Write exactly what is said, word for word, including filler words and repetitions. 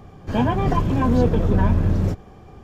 眼鏡橋が見えてきます。